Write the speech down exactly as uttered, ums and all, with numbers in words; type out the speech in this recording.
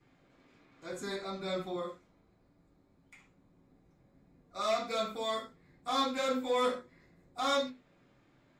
That's it. I'm done for. I'm done for. I'm done for. I'm...